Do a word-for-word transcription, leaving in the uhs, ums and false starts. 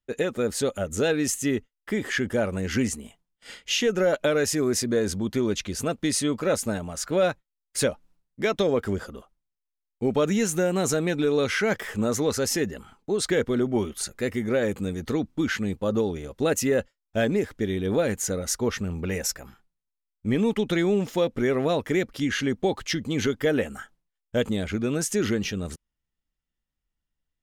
Это все от зависти к их шикарной жизни. Щедро оросила себя из бутылочки с надписью «Красная Москва». Все, готова к выходу. У подъезда она замедлила шаг назло соседям. Пускай полюбуются, как играет на ветру пышный подол ее платья, а мех переливается роскошным блеском. Минуту триумфа прервал крепкий шлепок чуть ниже колена. От неожиданности женщина